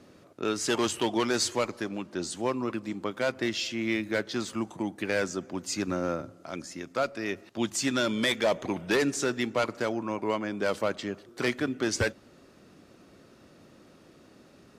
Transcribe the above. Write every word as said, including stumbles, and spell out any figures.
Se rostogolesc foarte multe zvonuri, din păcate, și acest lucru creează puțină anxietate, puțină mega prudență din partea unor oameni de afaceri, trecând peste